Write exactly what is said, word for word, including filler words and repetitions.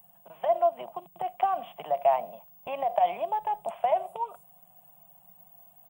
δεν οδηγούνται καν στη λεκάνη. Είναι τα λίμματα που φεύγουν